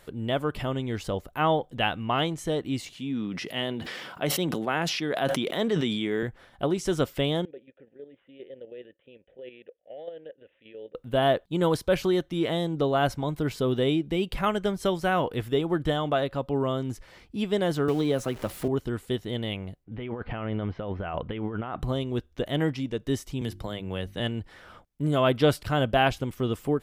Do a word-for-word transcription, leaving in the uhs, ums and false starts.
never counting yourself out. That mindset is huge. And I think last year at the end of the year, at least as a fan, but you could really see it in the way the team played on the field, that, you know, especially at the end, the last month or so, they they counted themselves out. If they were down by a couple runs, even as early as like the fourth or fifth inning, they were counting themselves out. They were not playing with the energy that this team is playing with. And you know, I just kind of bashed them for the fourth